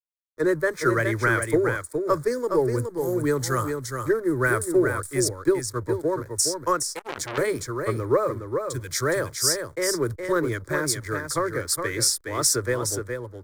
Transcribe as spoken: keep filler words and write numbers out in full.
An adventure-ready RAV four, available, available with all-wheel drive. drive. Your new RAV four is built is for performance, performance on any terrain, from the road, from the road to the trails, to the trails. and with and plenty with of passenger and cargo, cargo space, space plus available. Plus available